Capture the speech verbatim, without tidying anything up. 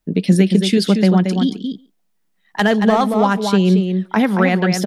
because they because can they choose what choose they want, what they want to eat. eat. And I and love, I love watching, watching, I have I random, random